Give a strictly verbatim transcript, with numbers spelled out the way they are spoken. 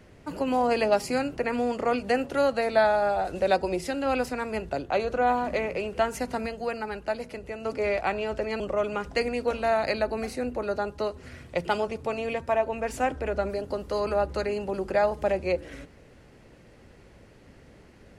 Como delegación tenemos un rol dentro de la, de la Comisión de Evaluación Ambiental. Hay otras eh, instancias también gubernamentales que entiendo que han ido teniendo un rol más técnico en la, en la comisión, por lo tanto estamos disponibles para conversar, pero también con todos los actores involucrados para que